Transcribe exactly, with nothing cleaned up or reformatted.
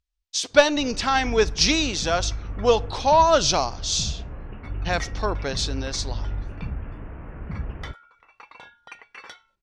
Spending time with Jesus will cause us to have purpose in this life.